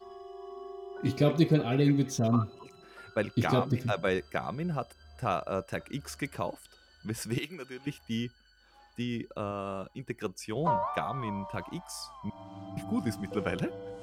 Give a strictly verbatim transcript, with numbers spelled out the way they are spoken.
Ich glaube, die können alle irgendwie zusammen. Weil ich Garmin, glaub, äh, weil Garmin hat Ta- äh, Tag X gekauft, weswegen natürlich die, die äh, Integration Garmin Tag X nicht gut ist mittlerweile.